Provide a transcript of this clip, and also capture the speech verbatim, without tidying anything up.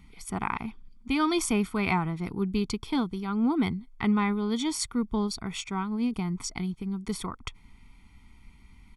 said I. The only safe way out of it would be to kill the young woman, and my religious scruples are strongly against anything of the sort.